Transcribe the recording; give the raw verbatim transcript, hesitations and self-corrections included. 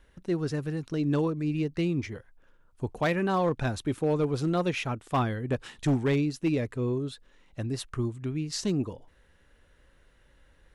There was evidently no immediate danger, for quite an hour passed before there was another shot fired to raise the echoes, and this proved to be single.